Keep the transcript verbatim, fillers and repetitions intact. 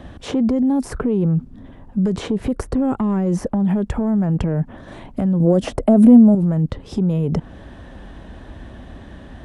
She did not scream, but she fixed her eyes on her tormentor and watched every movement he made.